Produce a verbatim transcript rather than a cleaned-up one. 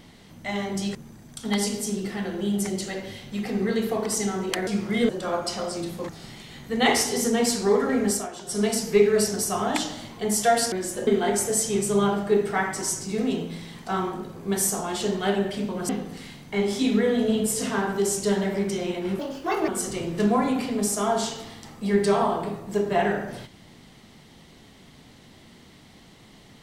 And, you, and as you can see, he kind of leans into it. You can really focus in on the area. You really, the dog tells you to focus. The next is a nice rotary massage. It's a nice vigorous massage. And Starsky really likes this. He has a lot of good practice doing um, massage and letting people massage. And he really needs to have this done every day and once a day. The more you can massage your dog, the better.